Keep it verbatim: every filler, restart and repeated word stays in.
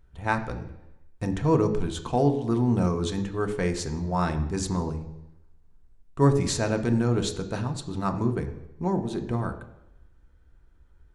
happen, and Toto put his cold little nose into her face and whined dismally. Dorothy sat up and noticed that the house was not moving, nor was it dark.